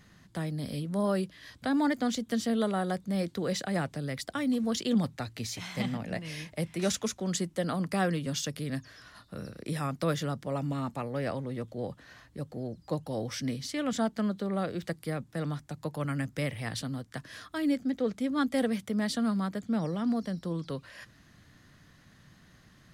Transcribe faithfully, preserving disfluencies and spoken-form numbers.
tai ne ei voi. Tai monet on sitten sillä lailla, että ne ei tule edes ajatelleeksi, että ai niin voisi ilmoittaakin sitten noille. niin. Että joskus kun sitten on käynyt jossakin ihan toisella puolella maapalloja ollut joku, joku kokous, niin siellä on saattanut tulla yhtäkkiä pelmahtaa kokonainen perhe ja sanoa, että ai niin, että me tultiin vaan tervehtimään ja sanomaan, että me ollaan muuten tultu